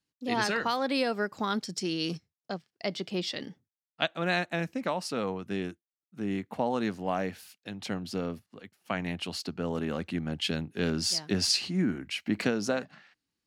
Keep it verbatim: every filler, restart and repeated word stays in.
Yeah, quality over quantity of education. I, I, mean, I, and I think also the the quality of life in terms of like financial stability, like you mentioned, is yeah. is huge because that